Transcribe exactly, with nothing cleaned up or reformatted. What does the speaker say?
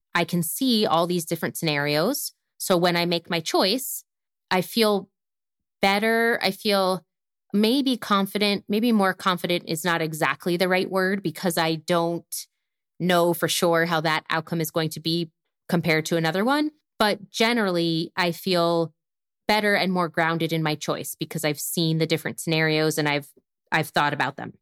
I can see all these different scenarios. So when I make my choice, I feel better. I feel maybe confident, maybe more confident is not exactly the right word because I don't know for sure how that outcome is going to be compared to another one. But generally, I feel better and more grounded in my choice because I've seen the different scenarios and I've I've thought about them.